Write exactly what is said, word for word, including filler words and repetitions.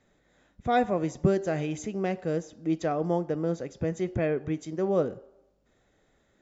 Five of his birds are hissing macaws which are among the most expensive parrot breeds in the world